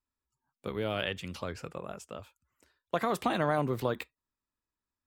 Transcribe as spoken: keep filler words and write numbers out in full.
but we are edging closer to that stuff. Like I was playing around with like